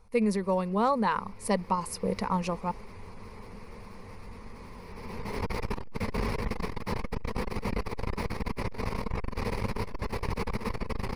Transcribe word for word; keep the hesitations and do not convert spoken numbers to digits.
Things are going well now, said Bossuet to Enjolras.